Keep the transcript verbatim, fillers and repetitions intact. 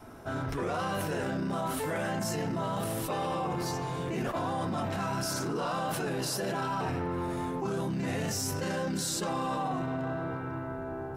Brother, my friends and my foes, and all my past lovers that I will miss them so.